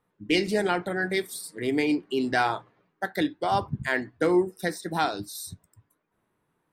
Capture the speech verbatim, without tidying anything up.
Belgian alternatives remain in the Pukkelpop and Tour festivals.